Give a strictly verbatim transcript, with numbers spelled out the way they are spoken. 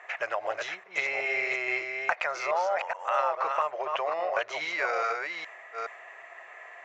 la Normandie. Et à quinze ans, un copain breton a dit... Euh, il, euh,